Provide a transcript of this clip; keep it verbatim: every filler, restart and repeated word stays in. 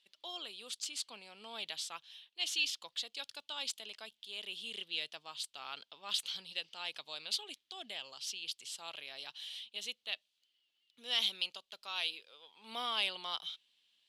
Et oli just Siskoni on noidassa ne siskokset, jotka taisteli kaikki eri hirviöitä vastaan, vastaan niiden taikavoimilla. Se oli todella siisti sarja ja, ja sitten myöhemmin totta kai maailma